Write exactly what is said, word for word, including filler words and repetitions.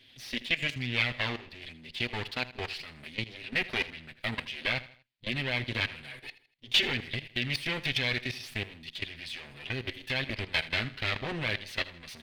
sekiz yüz milyar avro değerindeki ortak borçlanmayı yerine koyabilmek amacıyla yeni vergiler önerdi. İki öneri, emisyon ticareti sistemindeki revizyonları ve ithal ürünlerden karbon vergisi alınmasını